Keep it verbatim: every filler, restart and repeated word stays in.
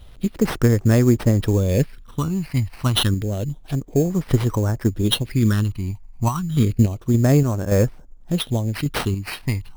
If the spirit may return to Earth, clothed in flesh and blood, and all the physical attributes of humanity, why may it not remain on Earth as long as it sees fit?